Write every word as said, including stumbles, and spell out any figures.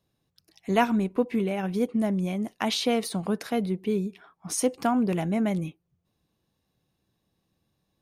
L'Armée populaire vietnamienne achève son retrait du pays en septembre de la même année.